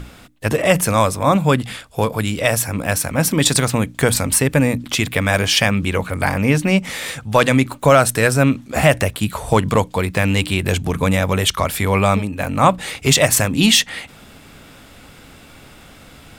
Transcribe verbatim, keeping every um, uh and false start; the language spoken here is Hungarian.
Tehát egyszerűen az van, hogy, hogy, hogy így eszem, eszem, eszem, és csak azt mondom, hogy köszönöm szépen, én csirkemerre sem bírok ránézni, vagy amikor azt érzem hetekig, hogy brokkolit ennék édesburgonyával és karfiollal minden nap, és eszem is,